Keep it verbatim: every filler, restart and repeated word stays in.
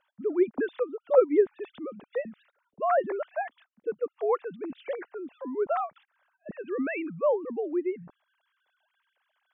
The weakness of the Soviet system of defense lies in the fact that the fort has been strengthened from without and has remained vulnerable within.